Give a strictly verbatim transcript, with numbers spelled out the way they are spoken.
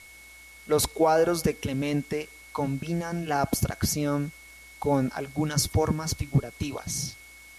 Los cuadros de Clemente combinan la abstracción con algunas formas figurativas.